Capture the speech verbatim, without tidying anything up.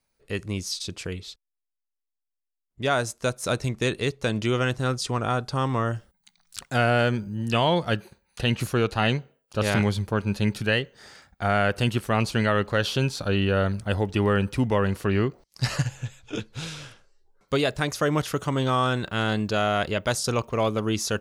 it needs to treat. Yeah, that's I think that it then. Do you have anything else you want to add, Tom? Or um, no, I thank you for your time. That's yeah. the most important thing today. Uh, thank you for answering our questions. I um, I hope they weren't too boring for you. But yeah, thanks very much for coming on, and uh, yeah, best of luck with all the research